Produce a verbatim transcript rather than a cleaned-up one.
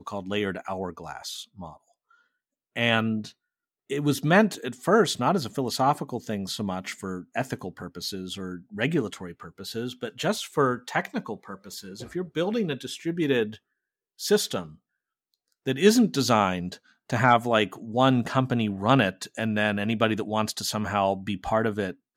called Layered Hourglass model. And it was meant at first not as a philosophical thing so much for ethical purposes or regulatory purposes, but just for technical purposes. If you're building a distributed system that isn't designed to have like one company run it and then anybody that wants to somehow be part of it